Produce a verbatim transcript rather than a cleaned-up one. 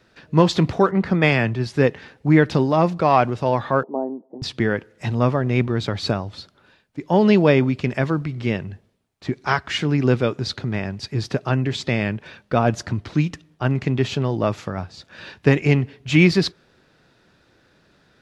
Most important command is that we are to love God with all our heart, mind, and spirit, and love our neighbor as ourselves. The only way we can ever begin to actually live out this command is to understand God's complete, unconditional love for us. That in Jesus